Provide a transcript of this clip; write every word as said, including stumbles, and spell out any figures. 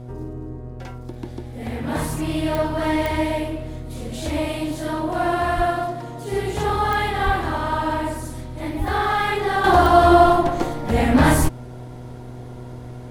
There must be a way to change the world, to join our hearts and find the hope. There must